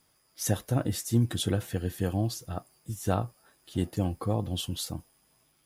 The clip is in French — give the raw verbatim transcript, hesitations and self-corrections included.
Certains estiment que cela fait référence à Isa qui était encore dans son sein.